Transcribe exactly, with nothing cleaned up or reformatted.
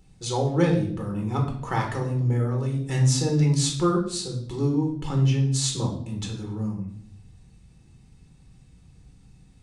is already burning up, crackling merrily, and sending spurts of blue, pungent smoke into the room.